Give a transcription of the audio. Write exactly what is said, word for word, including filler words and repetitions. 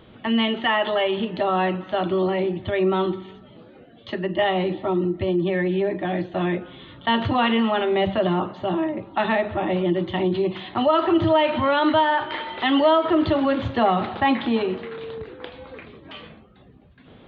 And then sadly he died suddenly three months to the day from being here a year ago, so that's why I didn't want to mess it up. So I hope I entertained you. And welcome to Lake Moorumba and welcome to Woodstock. Thank you.